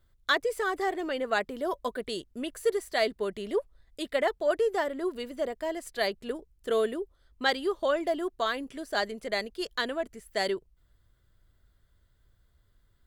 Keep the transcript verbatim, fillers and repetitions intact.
అతి సాధారణమైన వాటిలో ఒకటి మిక్స్డ్ స్టైల్ పోటీలు, ఇక్కడ పోటీదారులు వివిధ రకాల స్ట్రైక్లు, త్రోలు మరియు హోల్డలు పాయింట్లు సాధించడానికి అనువర్తిస్తారు.